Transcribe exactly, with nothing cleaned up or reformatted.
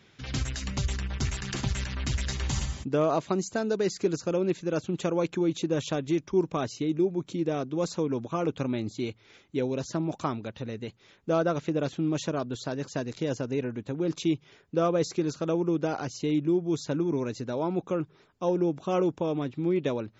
د افغانستان د بایسکل ځغلونې فدراسیون چارواکي وایي چې د شارجې ټور په اسیایي لوبو کې د دوه سوه لوبغاړو ترمنځ یو رسم مقام ګټلی دی. د دغه فدراسیون مشر عبدالصادق صادقي ازادۍ راډیو ته ویل چې د بایسکل ځغلولو د اسیایي لوبو څلور ورځې دوام وکړ او لوبغاړو په مجموعي ډول